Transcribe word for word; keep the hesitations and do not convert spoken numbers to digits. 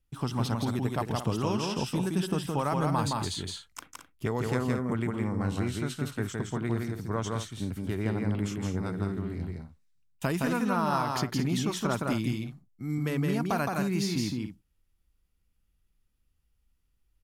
ήχος μας ακούγεται κάπως στολός, οφείλεται στο ότι φοράμε μάσκες. Και εγώ χαίρομαι πολύ που είμαι μαζί σας και ευχαριστώ πολύ για αυτή την πρόσκληση και την ευκαιρία να μιλήσουμε για τα βιβλία. Θα ήθελα να ξεκινήσω, Στρατή, με μια παρατήρηση